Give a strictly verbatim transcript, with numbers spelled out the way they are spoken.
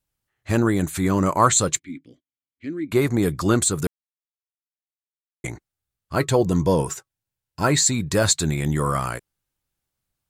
Henry and Fiona are such people. Henry gave me a glimpse of their... I told them both, I see destiny in your eyes.